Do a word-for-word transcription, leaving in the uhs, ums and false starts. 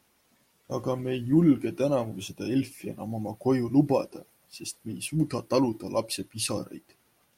Aga me ei julge tänavu seda Elfi enam oma koju lubada, sest me ei suuda taluda lapse pisaraid.